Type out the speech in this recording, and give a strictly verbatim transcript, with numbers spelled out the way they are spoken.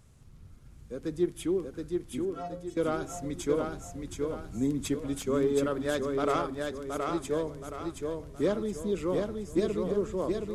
Это девчур, это девчур, вчера с мечом, с мечом, нынче плечо и равнять пора, равнять пора, плечом, плечом, первый снежок, первый дружок, первый